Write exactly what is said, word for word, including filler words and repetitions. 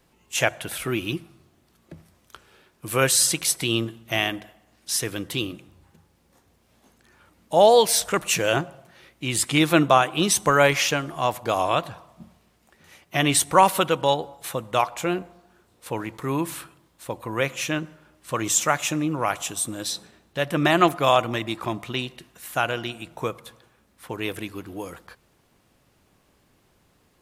chapter three, verse sixteen and seventeen. All Scripture is given by inspiration of God and is profitable for doctrine, for reproof, for correction, for instruction in righteousness, that the man of God may be complete, thoroughly equipped for every good work.